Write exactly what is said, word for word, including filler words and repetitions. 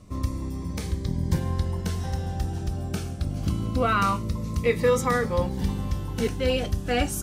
Wow, it feels horrible. If they at first